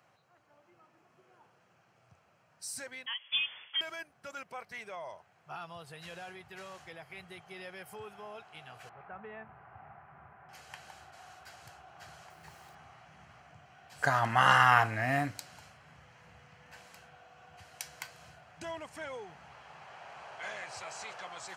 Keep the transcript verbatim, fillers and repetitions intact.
Se viene el evento del partido. Vamos, señor árbitro, que la gente quiere ver fútbol y nosotros también. Come on, man. Es así como se